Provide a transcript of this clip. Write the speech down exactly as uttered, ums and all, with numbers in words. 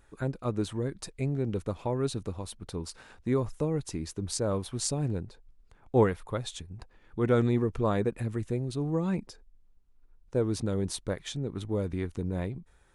and others wrote to England of the horrors of the hospitals, the authorities themselves were silent, or if questioned, would only reply that everything was all right. There was no inspection that was worthy of the name,